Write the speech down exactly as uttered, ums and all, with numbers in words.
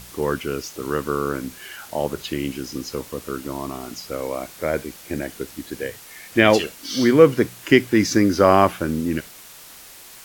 gorgeous, the river and all the changes and so forth are going on. So uh, glad to connect with you today. Now, we love to kick these things off and, you know,